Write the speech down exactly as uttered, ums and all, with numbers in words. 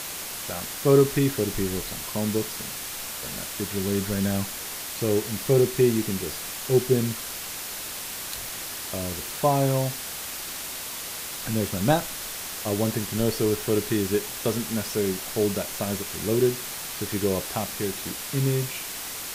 found Photopea. Photopea works on Chromebooks, and in that digital age right now. So in Photopea, you can just open uh, the file, and there's my map. Uh, one thing to notice though with Photopea is it doesn't necessarily hold that size if you loaded. So if you go up top here to Image,